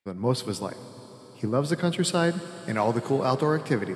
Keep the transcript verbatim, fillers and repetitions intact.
But most of his life, he loves the countryside and all the cool outdoor activities.